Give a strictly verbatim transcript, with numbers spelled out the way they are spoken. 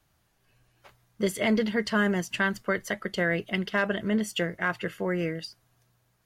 This ended her time as Transport Secretary and Cabinet Minister after four years.